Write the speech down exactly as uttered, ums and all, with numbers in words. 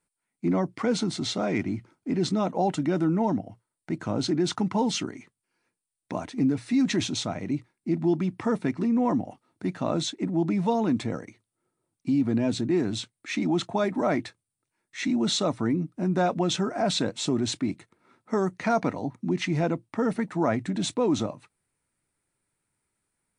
In our present society, it is not altogether normal, because it is compulsory. But in the future society, it will be perfectly normal, because it will be voluntary. Even as it is, she was quite right. She was suffering, and that was her asset, so to speak, her capital which she had a perfect right to dispose of.